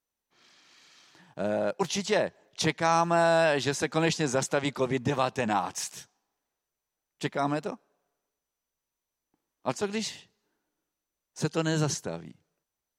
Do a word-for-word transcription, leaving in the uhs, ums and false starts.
Určitě čekáme, že se konečně zastaví covid devatenáct. Čekáme to? A co když se to nezastaví?